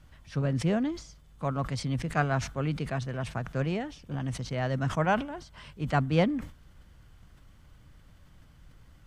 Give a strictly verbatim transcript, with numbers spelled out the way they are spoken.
subvenciones, con lo que significan las políticas de las factorías, la necesidad de mejorarlas y también